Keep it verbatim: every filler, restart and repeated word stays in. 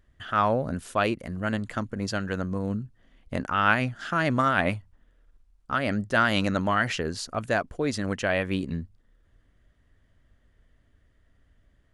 howl and fight and run in companies under the moon. And I, hi my, I am dying in the marshes of that poison which I have eaten.